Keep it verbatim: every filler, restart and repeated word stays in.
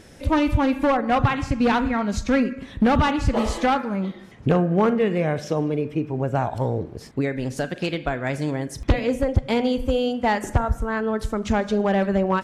twenty twenty-four, nobody should be out here on the street. Nobody should be struggling. No wonder there are so many people without homes. We are being suffocated by rising rents. There isn't anything that stops landlords from charging whatever they want.